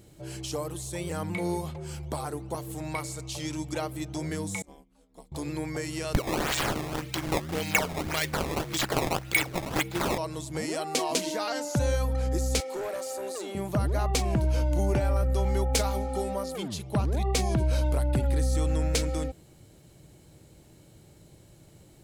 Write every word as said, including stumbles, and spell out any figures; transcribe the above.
Choro sem amor, paro com a fumaça, tiro o grave do meu som. Corto no meia-noite, muito me incomodo, mas dá pra escapar preto, preto só nos meia-nove. Já é seu, esse coraçãozinho vagabundo. Por ela dou meu carro com umas vinte e quatro e tudo. Pra quem cresceu no mundo